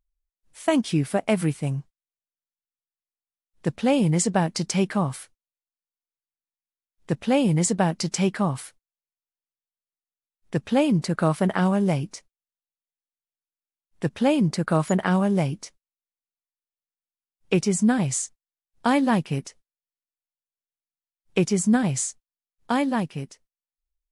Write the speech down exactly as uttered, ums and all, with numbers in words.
Thank you for everything. The plane is about to take off. The plane is about to take off. The plane took off an hour late. The plane took off an hour late. It is nice. I like it. It is nice. I like it.